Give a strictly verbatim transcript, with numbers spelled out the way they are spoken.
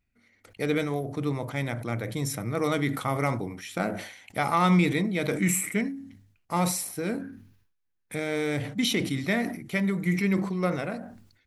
Ya da ben o okuduğum o kaynaklardaki insanlar ona bir kavram bulmuşlar. Ya amirin ya da üstün astı e, bir şekilde kendi gücünü kullanarak